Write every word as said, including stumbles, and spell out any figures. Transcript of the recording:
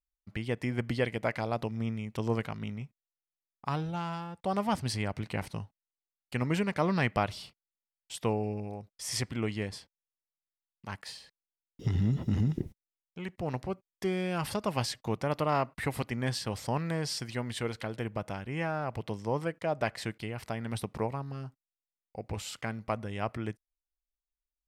πει, γιατί δεν πήγε αρκετά καλά το mini, το δώδεκα mini, αλλά το αναβάθμισε η Apple και αυτό. Και νομίζω είναι καλό να υπάρχει στο, στις επιλογές. Εντάξει. Mm-hmm, mm-hmm. Λοιπόν, οπότε αυτά τα βασικότερα. Τώρα πιο φωτεινές οθόνες, δυόμιση ώρες καλύτερη μπαταρία από το δώδεκα. Εντάξει, οκ, okay, αυτά είναι μέσα στο πρόγραμμα, όπως κάνει πάντα η Apple.